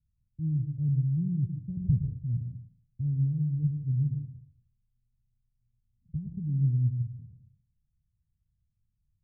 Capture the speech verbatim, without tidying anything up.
is a new separate threat along with the middle. That could be really interesting.